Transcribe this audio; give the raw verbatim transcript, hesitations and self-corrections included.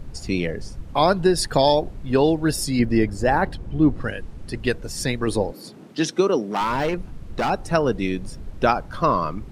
two years. On this call, you'll receive the exact blueprint to get the same results. Just go to live dot teledudes dot com